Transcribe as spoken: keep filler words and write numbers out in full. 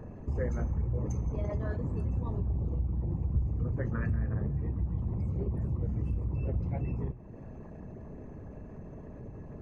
Same as before. Yeah, no, this, this one we can do. It looks like nine nine nine.